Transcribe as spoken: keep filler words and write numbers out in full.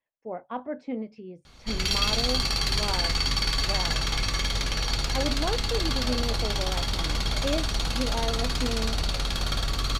for opportunities to model love well. I would love for you to do me a favor right now. If you are listening